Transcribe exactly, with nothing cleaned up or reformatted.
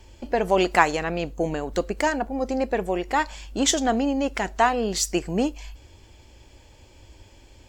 υπερβολικά, για να μην πούμε ουτοπικά, να πούμε ότι είναι υπερβολικά, ίσως να μην είναι η κατάλληλη στιγμή